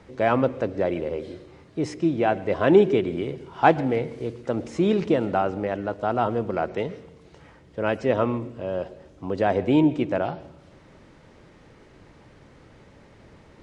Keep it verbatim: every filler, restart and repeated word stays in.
क़यामत तक जारी रहेगी। इसकी याद दहानी के लिए हज में एक तमसील के अंदाज़ में अल्लाह ताला हमें बुलाते हैं। चुनांचे हम मुजाहिदीन की तरह